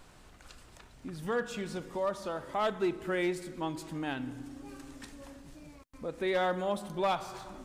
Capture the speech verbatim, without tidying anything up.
These virtues, of course, are hardly praised amongst men, but they are most blessed